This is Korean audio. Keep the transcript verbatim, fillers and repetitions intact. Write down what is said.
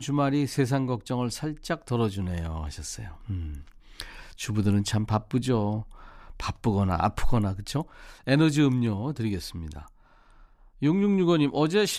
주말이 세상 걱정을 살짝 덜어주네요 하셨어요. 음, 주부들은 참 바쁘죠. 바쁘거나 아프거나 그렇죠? 에너지 음료 드리겠습니다. 육육육오 님 어제